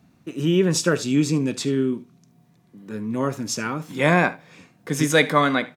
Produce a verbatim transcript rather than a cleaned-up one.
he even starts using the two, the north and south. Yeah. Because he's like going like,